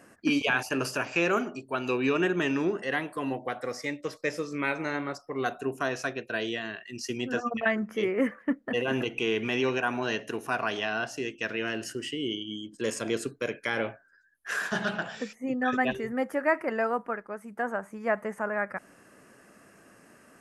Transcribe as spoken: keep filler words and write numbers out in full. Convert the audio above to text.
Y ya se los trajeron y cuando vio en el menú eran como cuatrocientos pesos más nada más por la trufa esa que traía encimitas. No manches. Eran de que medio gramo de trufa rallada así de que arriba del sushi y le salió súper caro. Sí, no manches, me choca que luego por cositas así ya te salga acá.